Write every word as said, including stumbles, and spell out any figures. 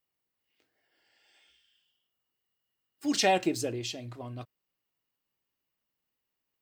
Furcsa elképzeléseink vannak.